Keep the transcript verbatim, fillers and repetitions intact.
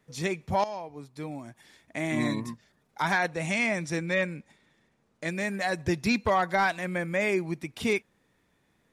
Jake Paul was doing, and mm-hmm. I had the hands, and then and then as the deeper I got in M M A with the kick,